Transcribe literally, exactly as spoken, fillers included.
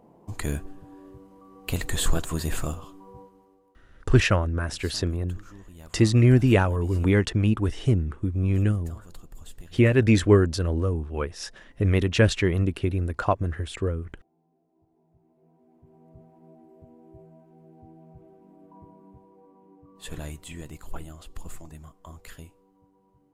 que, quels que soient vos efforts. Push on, Master Simeon. 'Tis near the hour when we are to meet with him whom you know. He added these words in a low voice and made a gesture indicating the Copmanhurst Road. Cela est dû à des croyances profondément ancrées